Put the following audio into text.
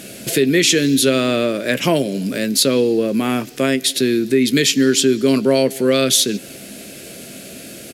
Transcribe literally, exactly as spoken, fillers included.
in missions uh, at home. And so uh, my thanks to these missioners who've gone abroad for us. And